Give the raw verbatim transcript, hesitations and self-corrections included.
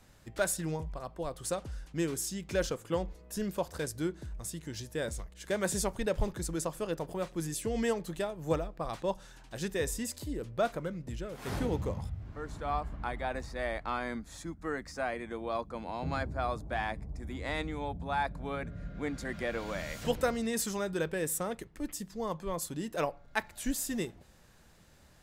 et pas si loin par rapport à tout ça, mais aussi Clash of Clans, Team Fortress deux, ainsi que G T A cinq. Je suis quand même assez surpris d'apprendre que Subway Surfer est en première position, mais en tout cas, voilà par rapport à G T A six qui bat quand même déjà quelques records. First off, I gotta say, I am super excited to welcome all my pals back to the annual Blackwood Winter Getaway. Pour terminer ce journal de la P S cinq, petit point un peu insolite, alors actu ciné.